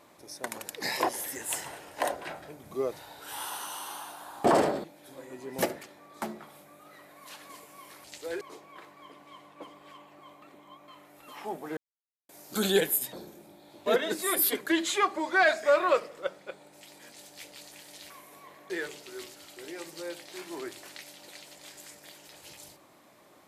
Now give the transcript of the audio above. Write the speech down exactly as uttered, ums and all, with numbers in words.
Это самое. Пиздец. Гад. Видимо. Фу, блядь. Блядь. Борисюшек, ты чё пугаешь народ? Хрен, блин. Хрен знает чего.